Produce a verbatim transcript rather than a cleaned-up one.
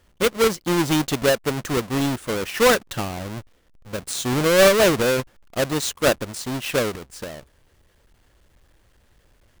It was easy to get them to agree for a short time, but sooner or later a discrepancy showed itself.